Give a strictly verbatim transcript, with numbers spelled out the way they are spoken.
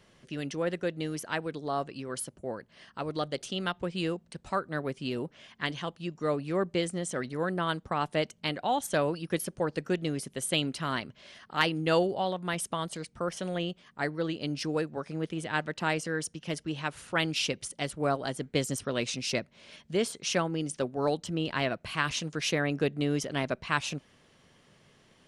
If you enjoy the good news, I would love your support. I would love to team up with you, to partner with you, and help you grow your business or your nonprofit. And also, you could support the good news at the same time. I know all of my sponsors personally. I really enjoy working with these advertisers because we have friendships as well as a business relationship. This show means the world to me. I have a passion for sharing good news, and I have a passion